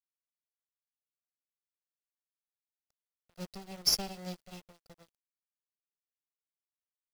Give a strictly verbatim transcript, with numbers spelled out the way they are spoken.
Готовим сырный хлеб на кадре.